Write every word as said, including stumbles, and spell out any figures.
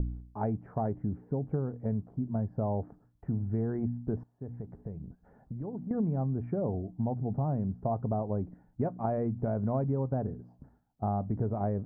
I try to filter and keep myself to very specific things. You'll hear me on the show multiple times talk about like, yep, I, I have no idea what that is, uh, because I have